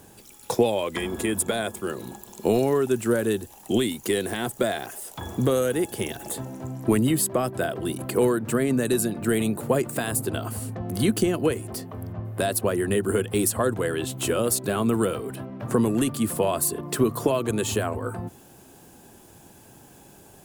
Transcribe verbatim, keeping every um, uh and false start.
Clog in kid's bathroom, or the dreaded leak in half bath. But it can't. When you spot that leak or drain that isn't draining quite fast enough, you can't wait. That's why your neighborhood Ace Hardware is just down the road. From a leaky faucet to a clog in the shower,